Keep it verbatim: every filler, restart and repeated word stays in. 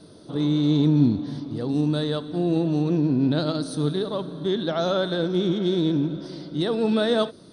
يوم يقوم الناس لرب العالمين يوم يقوم